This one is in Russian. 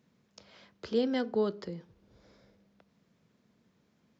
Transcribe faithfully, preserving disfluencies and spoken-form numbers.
племя готы